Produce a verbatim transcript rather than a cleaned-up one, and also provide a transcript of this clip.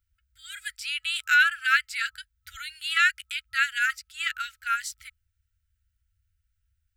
पूर्व G D R राज्यक थुरिंगियाक एकटा राजकीय अवकाश थिक।